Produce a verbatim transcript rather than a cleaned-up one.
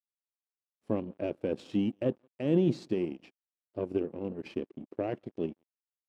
from F S G at any stage of their ownership. He practically